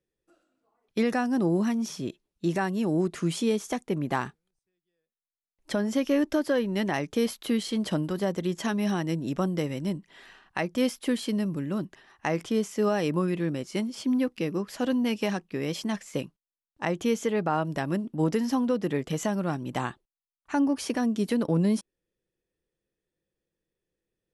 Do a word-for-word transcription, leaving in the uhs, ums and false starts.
일 강은 오후 한 시, 이 강이 오후 두 시에 시작됩니다. 전 세계에 흩어져 있는 알티에스 출신 전도자들이 참여하는 이번 대회는 알티에스 출신은 물론 알티에스와 엠오유를 맺은 십육 개국 서른네 개 학교의 신학생, 알티에스를 마음 담은 모든 성도들을 대상으로 합니다. 한국 시간 기준 오는